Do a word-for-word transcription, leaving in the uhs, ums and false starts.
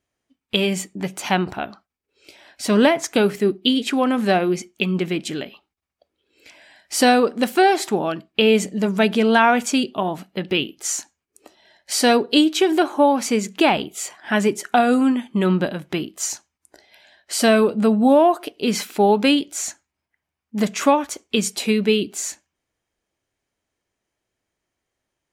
is the tempo. So let's go through each one of those individually. So the first one is the regularity of the beats. So each of the horse's gaits has its own number of beats. So the walk is four beats, the trot is two beats,